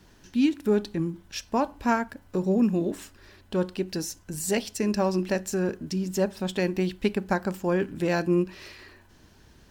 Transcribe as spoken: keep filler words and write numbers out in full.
Gespielt wird im Sportpark Ronhof. Dort gibt es sechzehntausend Plätze, die selbstverständlich pickepacke voll werden.